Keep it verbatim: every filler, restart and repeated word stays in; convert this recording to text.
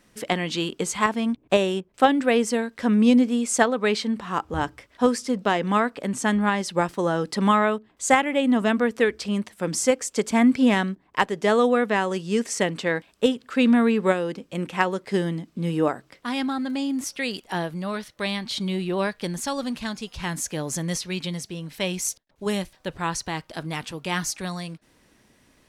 Energy is having a fundraiser community celebration potluck hosted by Mark and Sunrise Ruffalo tomorrow, Saturday, November thirteenth from six to ten p.m. at the Delaware Valley Youth Center, eight Creamery Road in Callicoon, New York. I am on the main street of North Branch, New York in the Sullivan County Catskills, and this region is being faced with the prospect of natural gas drilling.